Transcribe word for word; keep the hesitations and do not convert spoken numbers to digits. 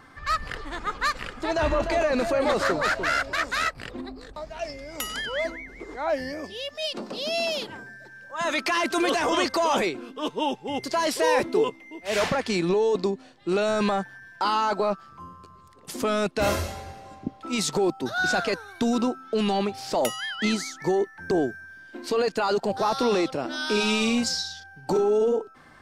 Você me derrubou querendo, não foi, moço? Caiu. Caiu. Que mentira. Ué, vem cá e tu me derruba e corre. Tu tá aí certo. Era pra aqui, lodo, lama, água, Fanta, esgoto. Isso aqui é tudo um nome só. Esgoto. Soletrado com quatro letras. Esgoto.